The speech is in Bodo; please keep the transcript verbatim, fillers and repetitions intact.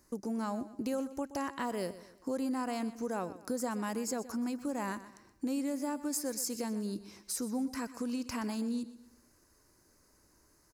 रुगुङाव देउलप'टा आरो हरिनारायणपुराव गोजामारि जावखांनायफोरा नैरोजा बोसोर सिगांनि सुबुं थाखुलि थानायनि